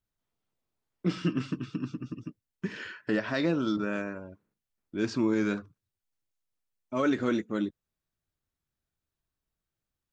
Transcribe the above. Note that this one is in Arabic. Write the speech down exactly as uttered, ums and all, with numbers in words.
هي حاجة ال- اللي اسمه ايه ده؟ هقول لك هقول لك هقول لك